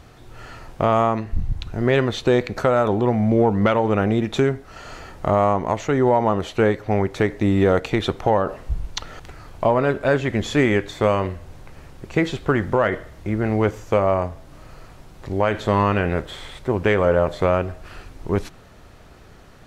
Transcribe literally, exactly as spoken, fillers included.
Um, I made a mistake and cut out a little more metal than I needed to. Um, I'll show you all my mistake when we take the uh, case apart. Oh, and as you can see, it's um, the case is pretty bright, even with uh, the lights on, and it's still daylight outside. With